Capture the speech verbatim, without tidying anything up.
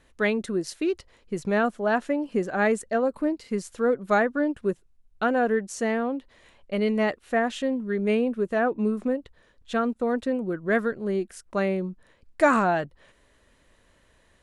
sprang to his feet, his mouth laughing, his eyes eloquent, his throat vibrant with unuttered sound, and in that fashion remained without movement, John Thornton would reverently exclaim, "God!"